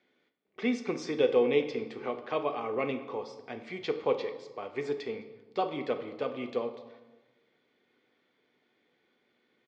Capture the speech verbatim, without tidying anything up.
Please consider donating to help cover our running costs and future projects by visiting w w w dot